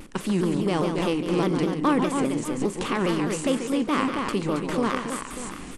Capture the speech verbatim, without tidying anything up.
A few well-paid London artisans will carry you safely back to your class.